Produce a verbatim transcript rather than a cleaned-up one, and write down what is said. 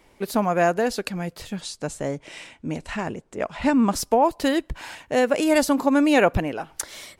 Lite sommarväder så kan man ju trösta sig med ett härligt ja, hemmaspa typ. Eh, vad är det som kommer mer då, Pernilla?